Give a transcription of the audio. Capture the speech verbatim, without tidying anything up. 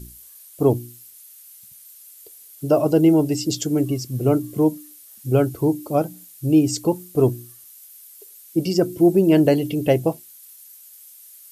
probe. The other name of this instrument is blunt probe, blunt hook, or knee scope probe. It is a probing and dilating type of